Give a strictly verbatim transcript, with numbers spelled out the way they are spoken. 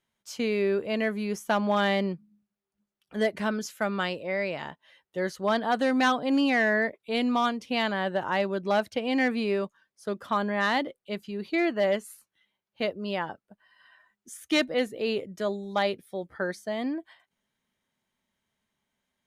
to interview someone that comes from my area. There's one other mountaineer in Montana that I would love to interview. So Conrad, if you hear this, hit me up. Skip is a delightful person.